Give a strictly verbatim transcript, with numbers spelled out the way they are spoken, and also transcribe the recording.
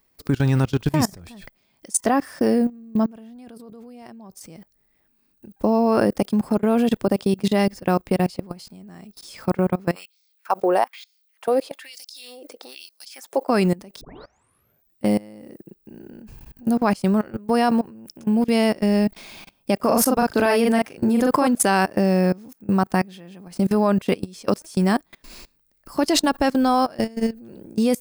spojrzenie na rzeczywistość. Tak, tak. Strach, mam wrażenie, rozładowuje emocje. Po takim horrorze, czy po takiej grze, która opiera się właśnie na jakiejś horrorowej fabule, człowiek się czuje taki, taki właśnie spokojny, taki... No właśnie, bo ja mówię jako osoba, która jednak nie do końca ma tak, że, że właśnie wyłączy i się odcina, chociaż na pewno jest